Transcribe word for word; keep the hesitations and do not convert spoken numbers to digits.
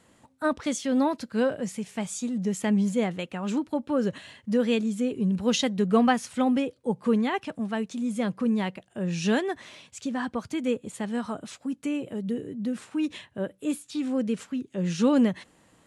impressionnante que c'est facile de s'amuser avec. Alors je vous propose de réaliser une brochette de gambas flambées au cognac. On va utiliser un cognac jeune, ce qui va apporter des saveurs fruitées de, de fruits estivaux, des fruits jaunes.